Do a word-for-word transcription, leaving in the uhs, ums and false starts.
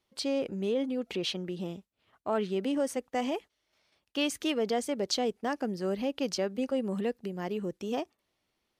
اچھے میل نیوٹریشن بھی ہیں، اور یہ بھی ہو سکتا ہے کہ اس کی وجہ سے بچہ اتنا کمزور ہے کہ جب بھی کوئی مہلک بیماری ہوتی ہے